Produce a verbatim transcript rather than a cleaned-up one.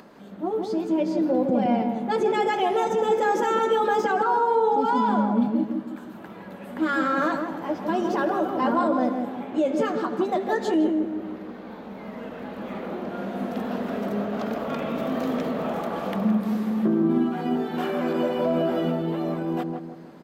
哦，谁才是魔鬼？那请大家给热情的掌声，给我们小鹿。好，欢迎小鹿来帮我们演唱好听的歌曲。